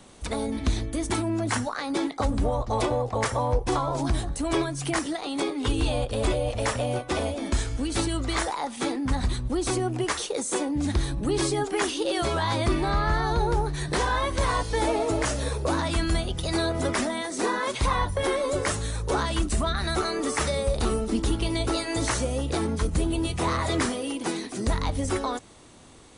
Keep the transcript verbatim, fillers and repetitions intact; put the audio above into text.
There's too much whining, oh, oh, oh, oh, oh, oh. Too much complaining, yeah, yeah, yeah, yeah. We should be laughing, we should be kissing, we should be here right now. Life happens while you're making other plans. Life happens while you're trying to understand. You be kicking it in the shade and you're thinking you got it made. Life is on.